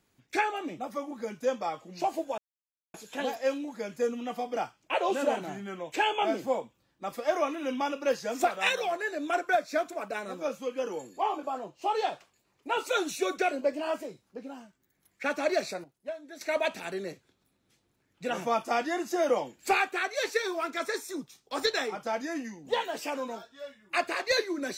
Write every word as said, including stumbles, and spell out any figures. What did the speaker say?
Come me. Na fa ku kenten ba ku. So for na engu kenten mu na fa bra. I don't know. Come me. Na fa ero ne ne man bra hia nto da. Ero ne ne man bra hia nto da na. Na fa so dware won. Wa me ba no. Sorry. Na fa nsuo dware be gina ase. Be gina. Katari ehia no. Ya ndiscribe atare ne. Gina fa atade ne se wrong. Fa atade ehia wan ka se suit. O se dai. Atade you. Ya na hia no no. Atade you na